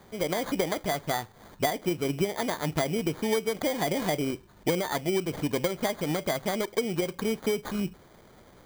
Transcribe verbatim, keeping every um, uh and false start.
da nashi da matasa da ake zargin ana amfani da su wajen kai hare-hare, wani abu da shugaban sashen matasa na ƙungiyar Kiristoci